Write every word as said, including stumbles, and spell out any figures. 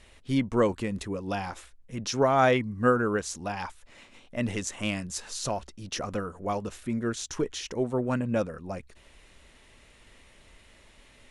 He broke into a laugh, a dry, murderous laugh, and his hands sought each other while the fingers twitched over one another like